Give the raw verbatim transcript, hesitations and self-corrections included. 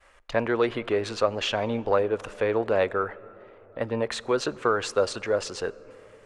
Tenderly he gazes on the shining blade of the fatal dagger, and in exquisite verse thus addresses it.